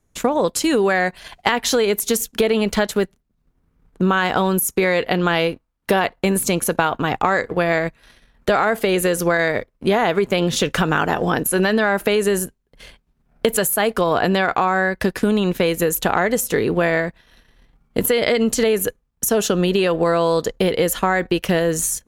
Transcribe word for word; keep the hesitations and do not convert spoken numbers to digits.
control too, where actually it's just getting in touch with my own spirit and my gut instincts about my art, where there are phases where, yeah, everything should come out at once. And then there are phases, it's a cycle, and there are cocooning phases to artistry where it's in today's social media world, it is hard because